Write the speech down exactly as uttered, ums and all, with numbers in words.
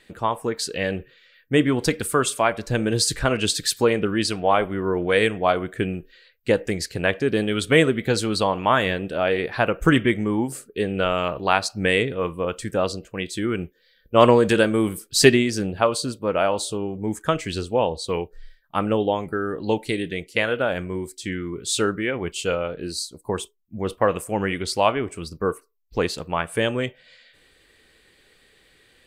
conflicts. And maybe we'll take the first five to ten minutes to kind of just explain the reason why we were away and why we couldn't get things connected. And it was mainly because it was on my end. I had a pretty big move in uh, last May of uh, two thousand twenty-two. And not only did I move cities and houses, but I also moved countries as well. So I'm no longer located in Canada. I moved to Serbia, which uh, is, of course, was part of the former Yugoslavia, which was the birthplace of my family.